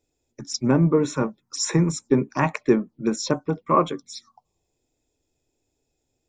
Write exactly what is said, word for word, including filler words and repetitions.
Its members have since been active with separate projects.